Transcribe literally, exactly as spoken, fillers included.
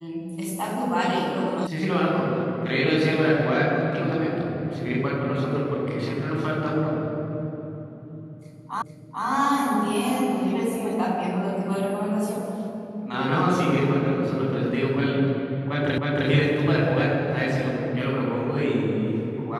Está tu padre, ¿lo Sí, sí, conoces? lo conozco, pero yo lo decía para jugar contigo también, po, si querés jugar con nosotros, porque siempre nos falta uno. Ah, entiendo. Yo pensé que me estabas pidiendo otro tipo de recomendación. No, no, si querés jugar con nosotros, pero te digo cuál, cuál, pre- cuál prefieres tú para jugar, a ver si lo- yo lo propongo y jugamos.